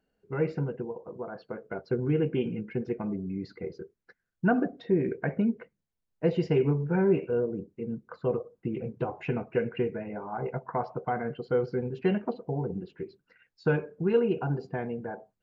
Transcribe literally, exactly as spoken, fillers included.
very similar to what, what I spoke about. So really being intrinsic on the use cases. Number two, I think, as you say, we're very early in sort of the adoption of generative A I across the financial services industry and across all industries. So really understanding that